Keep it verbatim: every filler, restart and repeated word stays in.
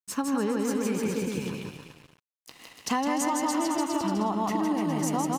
사무엘 소개해드릴게요. 자외선 성적 방어 트루엔에서